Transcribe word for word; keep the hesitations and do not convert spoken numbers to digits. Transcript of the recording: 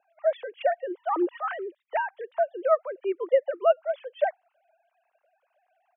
pressure checked, and sometimes Doctor Tussendorf when people get their blood pressure checked.